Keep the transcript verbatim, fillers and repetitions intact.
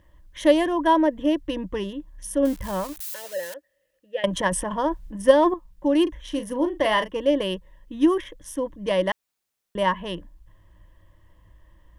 क्षयरोगामध्ये पिंपळी, सुंठ, आवळा यांच्यासह जव, कुळीथ शिजवून तयार केलेले यूष सूप द्यायला आहे.